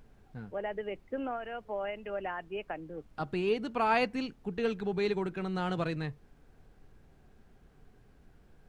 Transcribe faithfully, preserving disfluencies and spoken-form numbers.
പോലെ അത് വെക്കുന്ന ഓരോ പോയിന്റ് പോലെ ആദ്യമേ കണ്ടു. അപ്പൊ ഏത് പ്രായത്തിൽ കുട്ടികൾക്ക് മൊബൈൽ കൊടുക്കണം എന്നാണ് പറയുന്നത്?